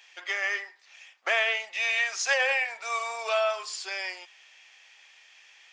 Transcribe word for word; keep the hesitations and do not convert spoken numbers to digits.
Bem dizendo ao Senhor.